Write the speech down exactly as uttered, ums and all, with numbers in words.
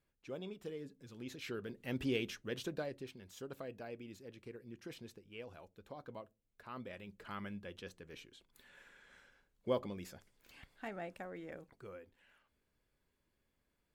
Joining me today is, is Elisa Sherbin, M P H, registered dietitian and certified diabetes educator and nutritionist at Yale Health, to talk about combating common digestive issues. Welcome, Elisa. Hi, Mike. How are you? Good.